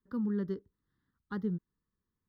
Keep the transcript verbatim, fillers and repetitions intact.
உள்ளது. அது